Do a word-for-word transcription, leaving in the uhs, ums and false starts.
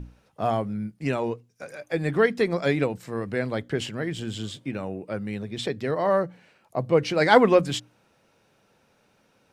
Um, you know, and the great thing, uh, you know, for a band like Piss and Raisins is, you know, I mean, like I said, there are a bunch of, like, I would love to